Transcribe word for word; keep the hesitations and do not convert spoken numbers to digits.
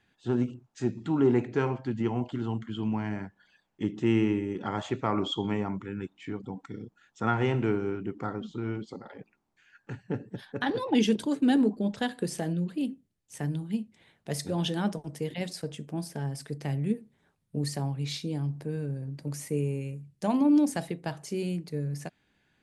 C'est-à-dire que tous les lecteurs te diront qu'ils ont plus ou moins été arrachés par le sommeil en pleine lecture. Donc, euh, ça n'a rien de, de paresseux, ça n'a rien. Ah non, mais je trouve même au contraire que ça nourrit. Ça nourrit. Parce qu'en général, dans tes rêves, soit tu penses à ce que tu as lu, ou ça enrichit un peu. euh, Donc c'est... Non, non, non, ça fait partie de... Ça